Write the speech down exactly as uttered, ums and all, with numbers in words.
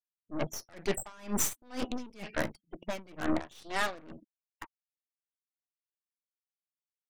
Myths are defined slightly different depending on nationality.